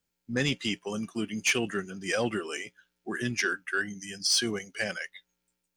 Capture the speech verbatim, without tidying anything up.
Many people, including children and the elderly, were injured during the ensuing panic.